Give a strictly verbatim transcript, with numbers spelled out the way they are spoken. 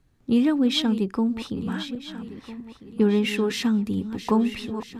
你认为上帝公平吗？有人说上帝不公平，